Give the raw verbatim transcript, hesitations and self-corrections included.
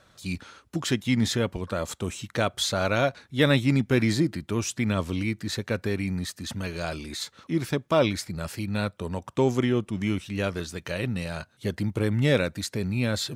που ξεκίνησε από τα φτωχικά ψαρά για να γίνει περιζήτητος στην αυλή της Εκατερίνης της Μεγάλης. Ήρθε πάλι στην Αθήνα τον Οκτώβριο του δύο χιλιάδες δεκαεννέα για την πρεμιέρα της ταινίας